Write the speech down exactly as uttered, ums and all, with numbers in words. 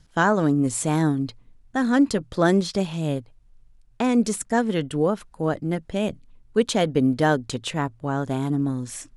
Following the sound, the hunter plunged ahead and discovered a dwarf caught in a pit which had been dug to trap wild animals.